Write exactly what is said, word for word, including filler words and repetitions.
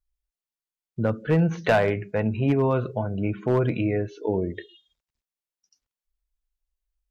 The prince died when he was only four years old.